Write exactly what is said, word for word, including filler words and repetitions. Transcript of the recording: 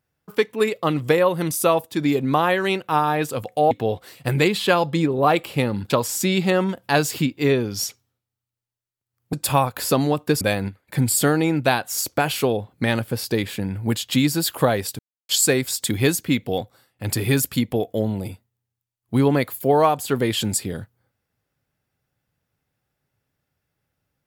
perfectly unveil himself to the admiring eyes of all people, and they shall be like him, shall see him as he is. We talk somewhat this then concerning that special manifestation which Jesus Christ vouchsafes to his people and to his people only. We will make four observations here.